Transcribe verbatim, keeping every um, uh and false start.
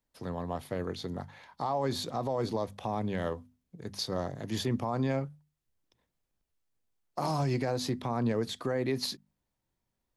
definitely one of my favorites. And I always, I've always loved Ponyo. It's, uh, have you seen Ponyo? Oh, you got to see Ponyo. It's great. It's